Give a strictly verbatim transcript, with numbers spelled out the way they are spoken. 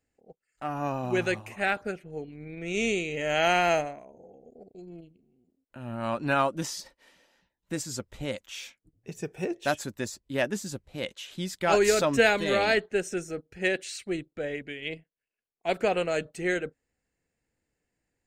Oh. With a capital meow. Oh, no, this this is a pitch. It's a pitch? That's what this... Yeah, this is a pitch. He's got something... Oh, you're something... damn right this is a pitch, sweet baby. I've got an idea to...